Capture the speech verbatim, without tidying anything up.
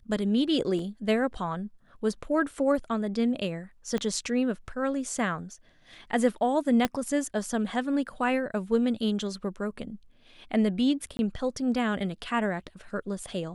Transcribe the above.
But immediately thereupon was poured forth on the dim air such a stream of pearly sounds, as if all the necklaces of some heavenly choir of women angels were broken, and the beads came pelting down in a cataract of hurtless hail.